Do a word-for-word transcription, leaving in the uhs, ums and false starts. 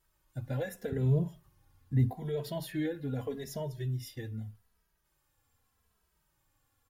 Apparaissent alors les couleurs sensuelles de la Renaissance vénitienne.